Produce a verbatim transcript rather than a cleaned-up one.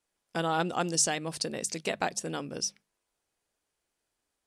And I'm I'm the same often. It's to get back to the numbers.